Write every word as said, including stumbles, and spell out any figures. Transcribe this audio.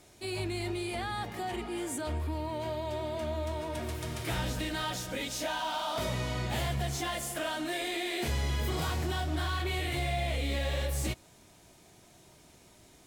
Имем якорь и закон. Каждый наш причал — это часть страны. Флаг над нами реет.